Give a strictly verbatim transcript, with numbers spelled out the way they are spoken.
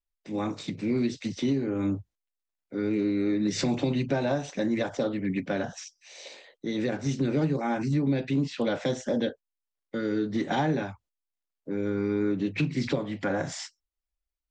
pour un petit peu expliquer euh, euh, les cent ans du palace, l'anniversaire du, du palace. Et vers dix-neuf heures, il y aura un vidéo mapping sur la façade euh, des halles euh, de toute l'histoire du palace.